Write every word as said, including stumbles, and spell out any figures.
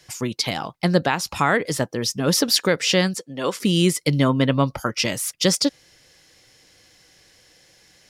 retail. And the best part is that there's no subscriptions, no fees, and no minimum purchase. Just a